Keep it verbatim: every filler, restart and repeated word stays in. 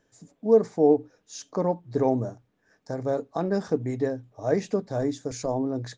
oorvol skropdromme, terwyl ander gebiede huis-tot-huis versamelings